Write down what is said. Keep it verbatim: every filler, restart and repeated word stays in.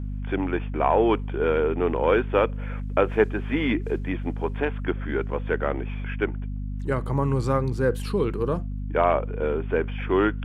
ziemlich laut äh, nun äußert, als hätte sie diesen Prozess geführt, was ja gar nicht stimmt. Ja, kann man nur sagen, selbst schuld, oder? Ja, äh, selbst schuld